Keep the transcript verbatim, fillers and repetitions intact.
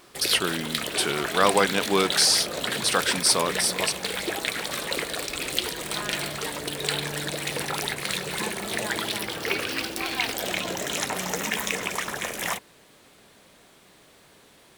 through to railway networks, construction sites, hospitals.